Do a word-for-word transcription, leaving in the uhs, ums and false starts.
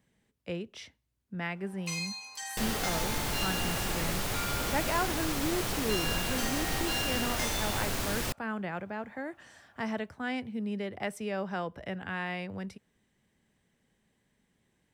H Magazine C O on Instagram. Check out her YouTube. Her YouTube channel is how I first found out about her. I had a client who needed S E O help, and I went to